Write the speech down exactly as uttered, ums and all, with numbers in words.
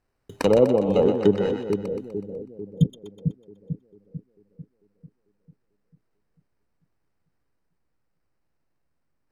الكلام ولا ايه الدنيا؟